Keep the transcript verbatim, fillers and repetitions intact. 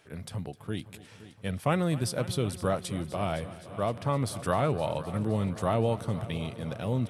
and Tumble Creek. And finally, this episode is brought to you by Rob Thomas Drywall, the number one drywall company in the Ellens